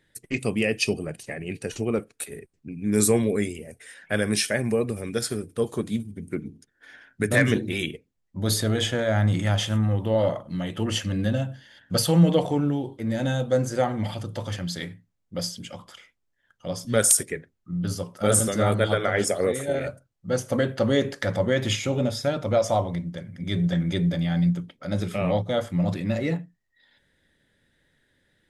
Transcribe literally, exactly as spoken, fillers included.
ايه طبيعة شغلك؟ يعني انت شغلك نظامه ايه يعني؟ انا مش فاهم برضه هندسة الطاقة دي ب- ب- بتعمل بمشي. ايه؟ بص يا باشا، يعني ايه عشان الموضوع ما يطولش مننا. بس هو الموضوع كله ان انا بنزل اعمل محطة طاقة شمسية، بس مش اكتر. خلاص. بس كده؟ بالظبط، انا بس بنزل انا اعمل ده اللي محطة انا طاقة عايز اعرفه شمسية. يعني. بس طبيعة طبيعة كطبيعة الشغل نفسها طبيعة صعبة جدا جدا جدا. يعني انت بتبقى نازل في اه. مواقع في مناطق نائية.